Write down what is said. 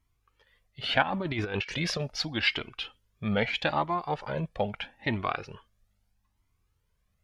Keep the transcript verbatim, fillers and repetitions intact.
Ich habe dieser Entschließung zugestimmt, möchte aber auf einen Punkt hinweisen.